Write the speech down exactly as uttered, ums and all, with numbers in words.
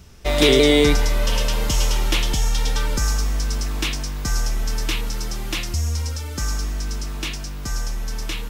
Kick.